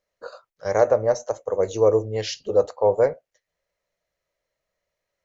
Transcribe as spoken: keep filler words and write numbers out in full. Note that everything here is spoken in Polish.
Rada Miasta wprowadziła również dodatkowe